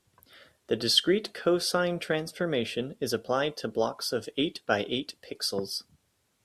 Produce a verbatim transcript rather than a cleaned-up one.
The discrete cosine transformation is applied to blocks of eight by eight pixels.